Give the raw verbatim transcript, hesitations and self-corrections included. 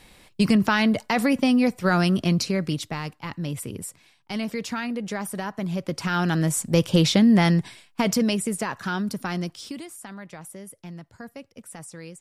You can find everything you're throwing into your beach bag at Macy's. And if you're trying to dress it up and hit the town on this vacation, then head to Macy's dot com to find the cutest summer dresses and the perfect accessories